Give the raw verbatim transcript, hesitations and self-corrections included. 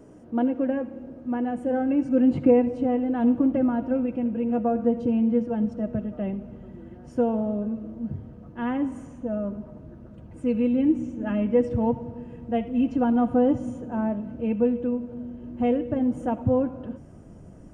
మనకు కూడా మన సరౌండింగ్స్ గురించి కేర్ చేయాలని అనుకుంటే మాత్రం we can bring about the changes one step at a time. So as civilians, I just hope that each one of us are able to help and support